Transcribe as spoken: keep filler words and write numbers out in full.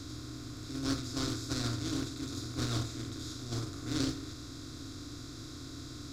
You might decide to stay out here, which gives us a great opportunity to explore and create.